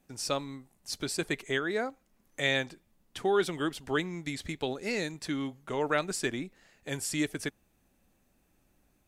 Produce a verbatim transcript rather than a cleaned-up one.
in some specific area, and tourism groups bring these people in to go around the city and see if it's a